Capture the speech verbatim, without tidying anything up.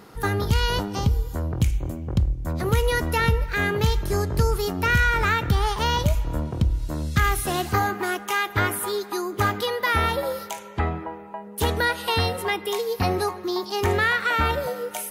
for me, hey, and when you're done, I'll make you do it all again. I said, oh my God, I see you walking by. Take my hands, my dear, and look me in my eyes.